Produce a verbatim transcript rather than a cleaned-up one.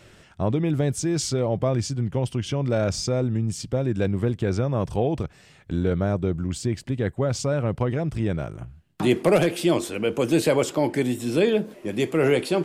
En deux mille vingt-six, on parle ici d'une construction de la salle municipale et de la nouvelle caserne, entre autres. Le maire de Bloussy explique à quoi sert un programme triennal. Des projections, ça ne veut pas dire que ça va se concrétiser, là. Il y a des projections.